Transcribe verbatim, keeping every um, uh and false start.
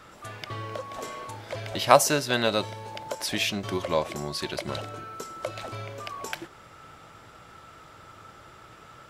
Ich hasse es, wenn er dazwischen durchlaufen muss jedes Mal.